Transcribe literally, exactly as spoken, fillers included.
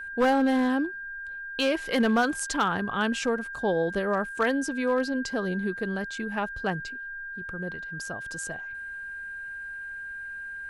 Well, ma'am, if in a month's time I'm short of coal, there are friends of yours in Tilling who can let you have plenty, he permitted himself to say.